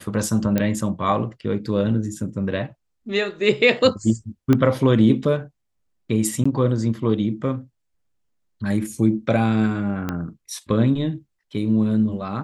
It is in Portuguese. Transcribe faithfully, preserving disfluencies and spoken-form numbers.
fui para Santo André, em São Paulo, fiquei oito anos em Santo André. Meu E Deus! fui para Floripa, fiquei cinco anos em Floripa. Aí fui para Espanha, fiquei um ano lá.